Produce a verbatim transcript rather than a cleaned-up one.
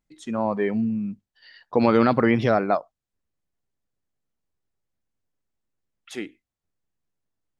sino de un, como de una provincia de al lado. Sí.